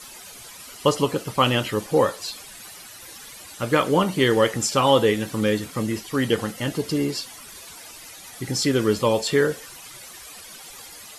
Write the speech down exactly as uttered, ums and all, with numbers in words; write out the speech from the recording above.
Let's look at the financial reports. I've got one here where I consolidate information from these three different entities. You can see the results here.